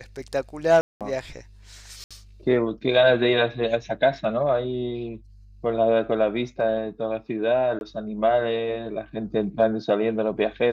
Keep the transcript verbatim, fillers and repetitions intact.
espectacular viaje. Qué, qué ganas de ir a, a esa casa, ¿no? Ahí con la, con la vista de toda la ciudad, los animales, la gente entrando y saliendo, los viajeros.